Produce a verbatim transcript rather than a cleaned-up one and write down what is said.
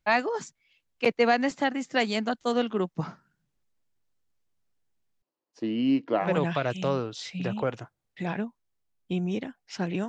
vagos que te van a estar distrayendo a todo el grupo. Sí, claro. Pero para todos, sí, de acuerdo. Claro. Y mira, salió.